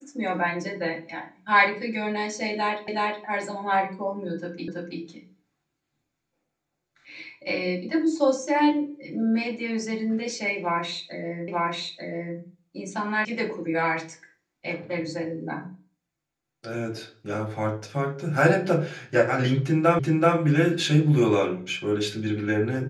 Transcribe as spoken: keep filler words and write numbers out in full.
Yansıtmıyor bence de yani. Harika görünen şeyler şeyler her zaman harika olmuyor tabii tabii ki. Ee, bir de bu sosyal medya üzerinde şey var, e, var. E, insanlar de kuruyor artık app'ler üzerinden. Evet ya, farklı farklı. Her hepten ya LinkedIn'den, LinkedIn'den bile şey buluyorlarmış. Böyle işte birbirlerini